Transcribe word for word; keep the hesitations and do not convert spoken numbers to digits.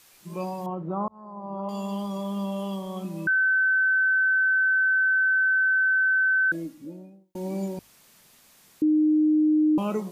بازان